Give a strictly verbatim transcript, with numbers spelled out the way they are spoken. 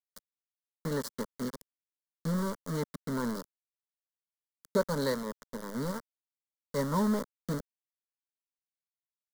φίλες και φίλοι, είναι η επικοινωνία. Και όταν λέμε επικοινωνία, εννοούμε την